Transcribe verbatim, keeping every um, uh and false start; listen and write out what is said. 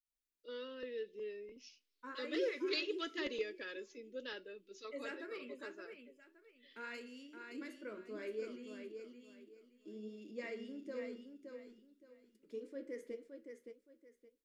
Ai, meu Deus. Também, Aí, quem botaria, cara, assim, do nada? A pessoa acorda e fala, exatamente, vou casar. exatamente. Aí, mas pronto, aí ele, aí ele, e, e aí então, quem foi testar, quem foi testar, quem foi testar,